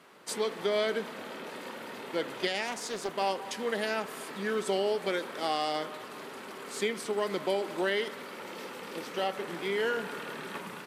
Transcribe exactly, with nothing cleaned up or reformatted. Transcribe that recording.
Look good. The gas is about two and a half years old, but it uh, seems to run the boat great. Let's drop it in gear.